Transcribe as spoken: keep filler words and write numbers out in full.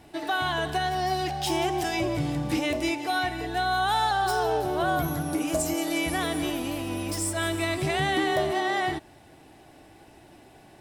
बादल के तुई भेदी करलो बिजली रानी संगे खेल